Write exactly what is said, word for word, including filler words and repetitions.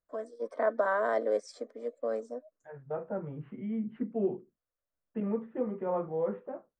Coisa de trabalho, esse tipo de coisa. Exatamente. E, tipo, tem muito filme que ela gosta,